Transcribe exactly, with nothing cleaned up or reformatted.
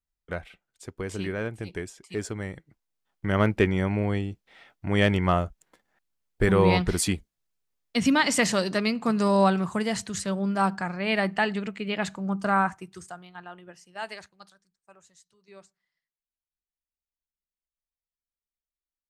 lograr, se puede salir Sí, adelante, sí, entonces sí. eso me, me ha mantenido muy, muy animado. Muy Pero, bien. pero sí, Encima es eso, también cuando a lo mejor ya es tu segunda carrera y tal, yo creo que llegas con otra actitud también a la universidad, llegas con otra actitud a los estudios.